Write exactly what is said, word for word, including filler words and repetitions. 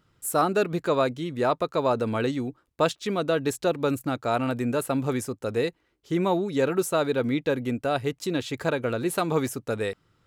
ಸಾಂದರ್ಭಿಕವಾಗಿ ವ್ಯಾಪಕವಾದ ಮಳೆಯು ಪಶ್ಚಿಮದ ಡಿಸ್ಟರ್ಬನ್ಸ್ನ ಕಾರಣದಿಂದ ಸಂಭವಿಸುತ್ತದೆ, ಹಿಮವು ಎರಡು ಸಾವಿರ ಮೀಟರ್ಗಿಂತ ಹೆಚ್ಚಿನ ಶಿಖರಗಳಲ್ಲಿ ಸಂಭವಿಸುತ್ತದೆ.